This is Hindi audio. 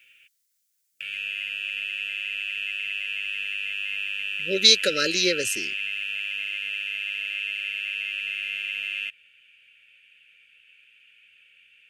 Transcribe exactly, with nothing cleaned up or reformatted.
वो भी एक कवाली है वैसे।